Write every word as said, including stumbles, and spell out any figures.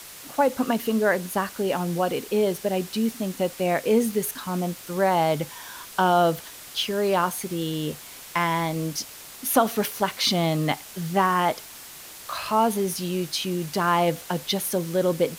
quite put my finger exactly on what it is, but I do think that there is this common thread of curiosity and self-reflection that causes you to dive a, just a little bit